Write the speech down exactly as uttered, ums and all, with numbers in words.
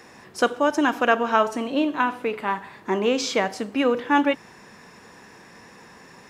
supporting affordable housing in Africa and Asia to build one hundred